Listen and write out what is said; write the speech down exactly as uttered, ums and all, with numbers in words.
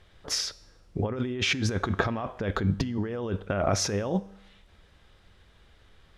What are the issues that could come up that could derail a, a sale?